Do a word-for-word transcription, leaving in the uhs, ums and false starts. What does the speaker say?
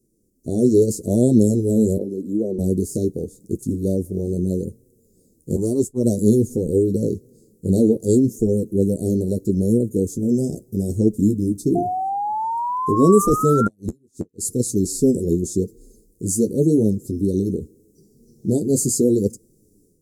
I, yes, all men will know that you are my disciples, if you love one another. And that is what I aim for every day. And I will aim for it whether I am elected mayor of Goshen or not. And I hope you do too. The wonderful thing about leadership, especially servant leadership, is that everyone can be a leader. Not necessarily at